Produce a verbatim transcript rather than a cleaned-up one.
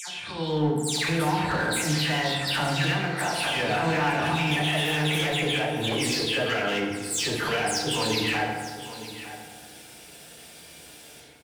actual good offer instead of the Democrats. Yeah, oh, God. I mean, and, and I think I think that what you just said, Riley, is correct. When we had